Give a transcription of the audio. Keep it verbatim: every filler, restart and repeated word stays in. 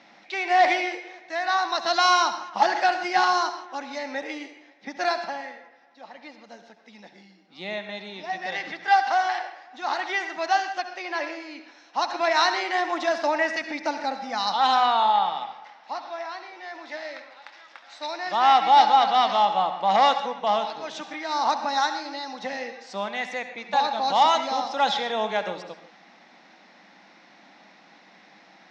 कि ने ही तेरा मसला हल कर दिया और ये मेरी फितरत है जो हरगिज बदल सकती नहीं। ये मेरी ये मेरी फितरत है जो हरगिज बदल सकती नहीं। हक बयानी ने मुझे सोने से पीतल कर दिया। हक बयानी ने मुझे सोने से वाह वाह वाह वाह वाह वाह बहुत खूब बहुत बहुत शुक्रिया। हक बयानी ने मुझे सोने से पीतल। बहुत खूबसूरत शेर हो गया दोस्तों।